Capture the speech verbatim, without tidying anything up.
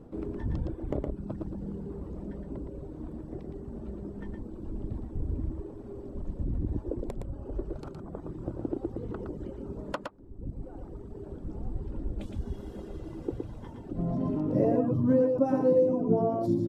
Everybody wants